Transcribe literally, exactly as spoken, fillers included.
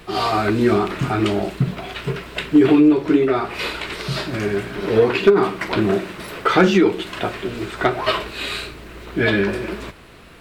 にはあの日本の国が、えー、大きなこの舵を切ったというんですか、えー